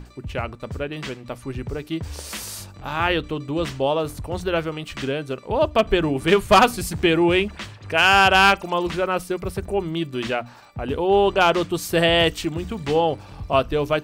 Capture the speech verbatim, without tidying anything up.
O Thiago tá por ali, a gente vai tentar fugir por aqui. Ah, eu tô duas bolas consideravelmente grandes. Opa, peru, veio fácil esse peru, hein? Caraca, o maluco já nasceu pra ser comido já. Ali, ô, garoto sete, muito bom. Ó, Theo vai